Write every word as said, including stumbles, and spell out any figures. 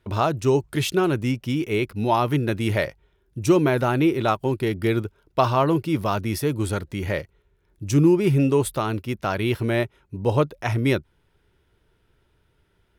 بھا جو کرشنا ندی کی ایک معاون ندی ہے جو میدانی علاقوں کے گرد پہاڑوں کی وادی سے گزرتی ہے، جنوبی ہندوستان کی تاریخ میں بہت اہمیت